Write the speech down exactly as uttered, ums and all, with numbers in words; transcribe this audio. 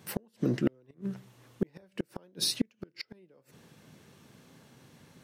reinforcement learning, we have to find a suitable trade-off